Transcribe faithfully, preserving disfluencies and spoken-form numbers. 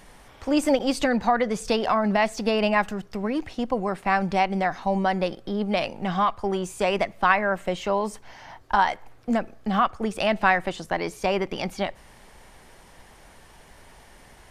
Police in the eastern part of the state are investigating after three people were found dead in their home Monday evening. Nahant police say that fire officials, uh, Nahant police and fire officials, that is, say that the incident